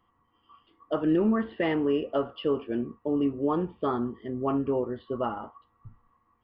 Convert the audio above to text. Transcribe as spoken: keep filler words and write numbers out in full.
Of a numerous family of children, only one son and one daughter survived.